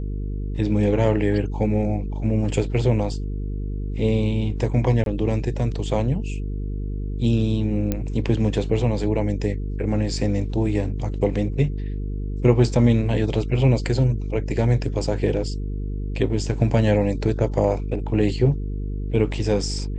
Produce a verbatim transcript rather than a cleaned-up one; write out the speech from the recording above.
Es muy agradable ver cómo, cómo muchas personas eh, te acompañaron durante tantos años y, y pues muchas personas seguramente permanecen en tu vida actualmente, pero pues también hay otras personas que son prácticamente pasajeras, que pues te acompañaron en tu etapa del colegio, pero quizás